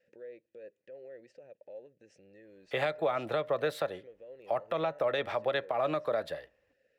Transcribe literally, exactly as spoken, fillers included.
ଏହାକୁ ଆନ୍ଧ୍ରପ୍ରଦେଶରେ ଅଟଲା ତଡ଼େ ଭାବରେ ପାଳନ କରାଯାଏ।